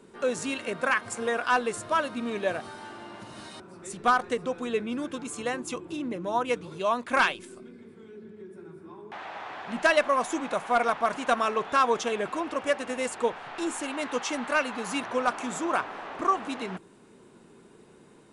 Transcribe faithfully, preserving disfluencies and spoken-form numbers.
Özil e Draxler alle spalle di Müller. Si parte dopo il minuto di silenzio in memoria di Johan Cruyff. L'Italia prova subito a fare la partita, ma all'ottavo c'è il contropiede tedesco, inserimento centrale di Özil con la chiusura provvidenziale.